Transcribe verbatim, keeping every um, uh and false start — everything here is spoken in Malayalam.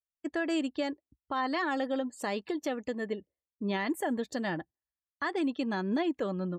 ത്തോടെ ഇരിക്കാൻ പല ആളുകളും സൈക്കിൾ ചവിട്ടുന്നതിൽ ഞാൻ സന്തുഷ്ടനാണ്. അതെനിക്ക് നന്നായി തോന്നുന്നു.